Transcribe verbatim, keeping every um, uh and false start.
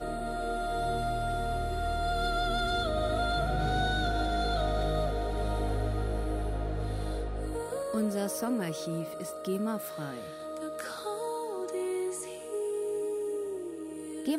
Unser Songarchiv ist GEMA-frei.